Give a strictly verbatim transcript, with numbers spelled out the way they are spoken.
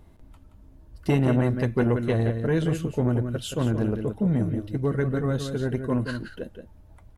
Tieni a mente quello che hai appreso su come le persone della tua community vorrebbero essere riconosciute.